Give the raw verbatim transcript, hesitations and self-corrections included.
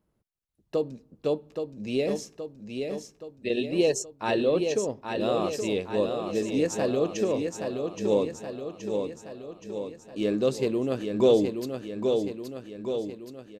Top, top, top diez, top, top diez, top del diez al ocho, al ocho, sí, es God. Del diez al ocho, God. God. Y el dos y el uno es GOAT. GOAT.